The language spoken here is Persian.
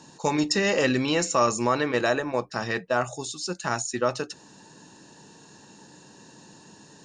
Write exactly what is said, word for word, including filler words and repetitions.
کمیته علمی سازمان ملل متحد در خصوص تاثیرات